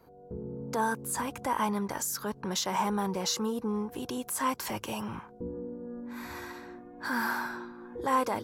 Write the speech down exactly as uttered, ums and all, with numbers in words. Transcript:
Dort zeigte einem das rhythmische Hämmern der Schmieden, wie die Zeit verging. Leider